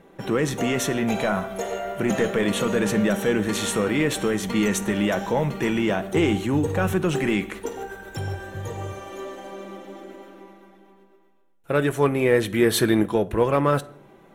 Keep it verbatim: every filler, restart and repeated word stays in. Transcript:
Το ες μπι ες Ελληνικά. Βρείτε περισσότερες ενδιαφέρουσες ιστορίες στο sbs.com.au κάθετος Greek. Ραδιοφωνία ες μπι ες ελληνικό πρόγραμμα.